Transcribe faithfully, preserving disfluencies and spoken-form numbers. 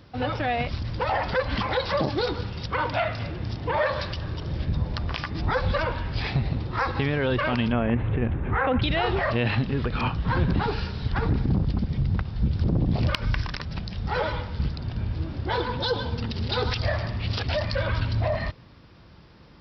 That's right. He made a really funny noise too. Funky did? Yeah, he was like, oh.